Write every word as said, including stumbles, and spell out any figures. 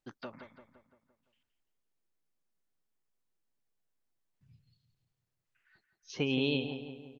Listo. Sí,